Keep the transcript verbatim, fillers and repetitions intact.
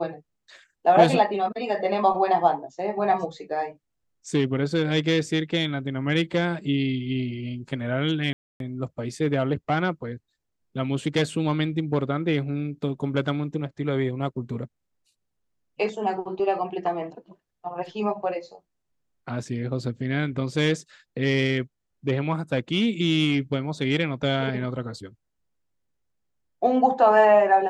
Bueno, la verdad que en Eso, Latinoamérica tenemos buenas bandas, ¿eh? Buena música ahí. sí, por eso hay que decir que en Latinoamérica y, y en general en, en los países de habla hispana, pues la música es sumamente importante y es un, to- completamente un estilo de vida, una cultura. Es una cultura completamente. Nos regimos por eso. Así es, Josefina. Entonces, eh, dejemos hasta aquí y podemos seguir en otra, en otra ocasión. Un gusto haber hablado.